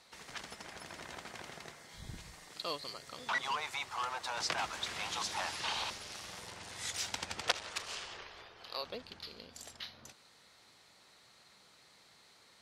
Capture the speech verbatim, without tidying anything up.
Oh, it's on my phone. U A V perimeter established. Angels ten. Oh, thank you, teammate.